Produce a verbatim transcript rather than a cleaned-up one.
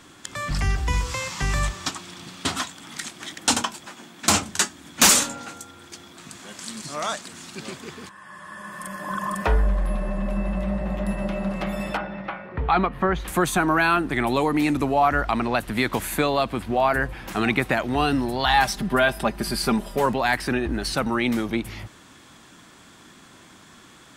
All right. I'm up first, first time around. They're gonna lower me into the water. I'm gonna let the vehicle fill up with water. I'm gonna get that one last breath like this is some horrible accident in a submarine movie.